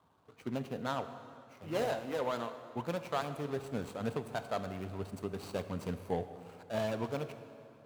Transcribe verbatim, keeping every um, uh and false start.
Should we mention it now? Yeah, yeah, why not? We're going to try and do listeners, and this will test how many of you listen to this segment in full. Uh, we're going to